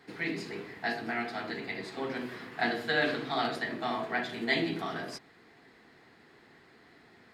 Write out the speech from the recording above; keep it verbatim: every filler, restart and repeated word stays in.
previously as the Maritime Dedicated Squadron, and a third of the pilots that embarked were actually Navy pilots.